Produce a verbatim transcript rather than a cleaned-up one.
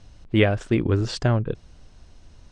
The athlete was astounded.